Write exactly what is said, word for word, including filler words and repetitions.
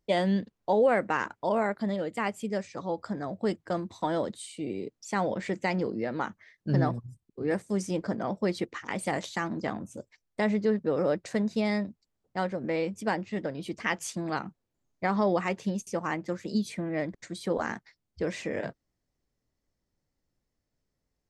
前偶尔吧，偶尔可能有假期的时候，可能会跟朋友去，像我是在纽约嘛，可能嗯纽约附近可能会去爬一下山这样子。但是就是比如说春天要准备，基本上就是等于去踏青了。然后我还挺喜欢，就是一群人出去玩，就是